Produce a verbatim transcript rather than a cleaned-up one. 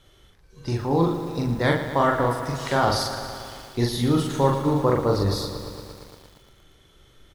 The hole in that part of the cask is used for two purposes.